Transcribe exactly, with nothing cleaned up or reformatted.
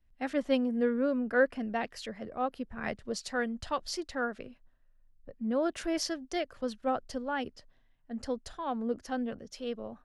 Everything in the room Girk and Baxter had occupied was turned topsy-turvy, but no trace of Dick was brought to light until Tom looked under the table.